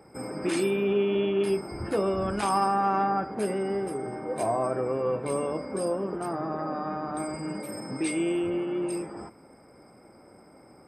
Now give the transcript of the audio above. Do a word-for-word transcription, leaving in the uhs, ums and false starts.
বিশ্বনাথে করহ প্রণাম।